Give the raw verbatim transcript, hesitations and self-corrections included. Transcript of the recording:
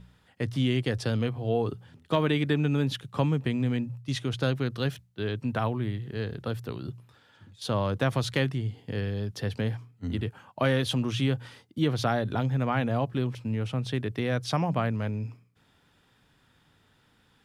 at de ikke er taget med på råd. Det kan godt være, det ikke er dem, der nødvendigvis skal komme med pengene, men de skal jo stadigvæk drift, øh, den daglige øh, drift derude. Så derfor skal de øh, tages med mm. i det. Og ja, som du siger, i og for sig, langt hen ad vejen er oplevelsen jo sådan set, at det er et samarbejde, man